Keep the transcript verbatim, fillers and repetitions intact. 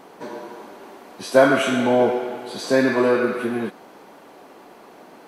establishing more sustainable urban communities.